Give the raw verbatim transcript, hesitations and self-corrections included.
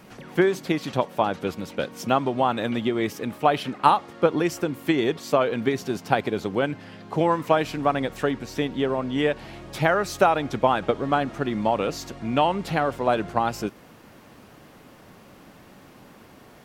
First, here's your top five business bits. Number one, in the U S, inflation up, but less than feared, so investors take it as a win. Core inflation running at three percent year on year. Tariffs starting to bite, but remain pretty modest. Non-tariff related prices